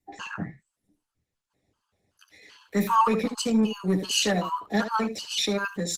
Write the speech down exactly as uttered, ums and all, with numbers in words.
Before we continue with the show, I'd like to share this